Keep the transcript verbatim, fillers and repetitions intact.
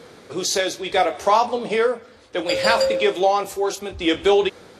who says we've got a problem here, then we have to give law enforcement the ability